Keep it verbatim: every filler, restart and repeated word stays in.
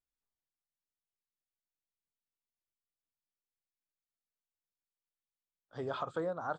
هي حرفيا، عارف